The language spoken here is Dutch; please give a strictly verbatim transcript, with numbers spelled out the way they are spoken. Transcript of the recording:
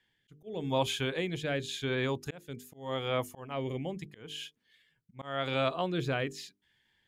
De column was uh, enerzijds uh, heel treffend voor, uh, voor een oude romanticus. Maar uh, anderzijds